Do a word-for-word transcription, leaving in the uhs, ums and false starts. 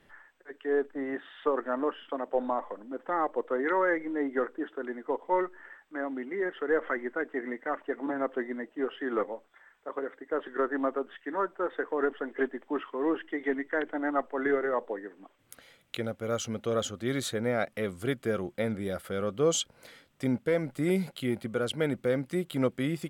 και τις οργανώσεις των απομάχων. Μετά από το Ηρώ έγινε η γιορτή στο Ελληνικό Χολ με ομιλίες, ωραία φαγητά και γλυκά φτιαγμένα από το Γυναικείο Σύλλογο. Τα χορευτικά συγκροτήματα της κοινότητας εχόρεψαν κριτικούς χορούς και γενικά ήταν ένα πολύ ωραίο απόγευμα. Και να περάσουμε τώρα, Σωτήρη, σε νέα ευρύτερου ενδιαφέροντος. Την Πέμπτη και την περασμένη Πέμπτη κοινοποιήθηκε